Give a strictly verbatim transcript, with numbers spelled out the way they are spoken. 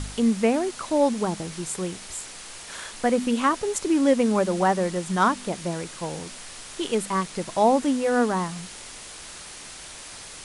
In very cold weather he sleeps. But if he happens to be living where the weather does not get very cold, he is active all the year around.